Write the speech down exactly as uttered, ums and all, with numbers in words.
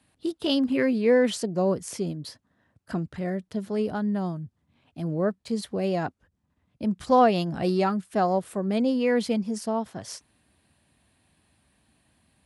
He came here years ago, it seems, comparatively unknown, and worked his way up, employing a young fellow for many years in his office.